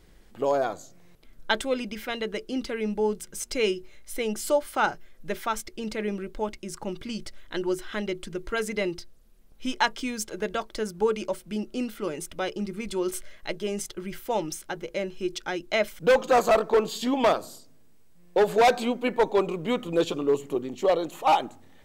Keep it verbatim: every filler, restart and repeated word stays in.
lawyers. Atwoli defended the interim board's stay, saying so far the first interim report is complete and was handed to the president. He accused the doctor's body of being influenced by individuals against reforms at the N H I F. Doctors are consumers of what you people contribute to National Hospital Insurance Fund.